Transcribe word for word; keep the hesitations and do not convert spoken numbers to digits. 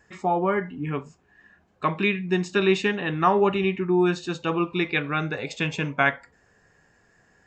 forward, you have completed the installation, and now what you need to do is just double click and run the extension pack.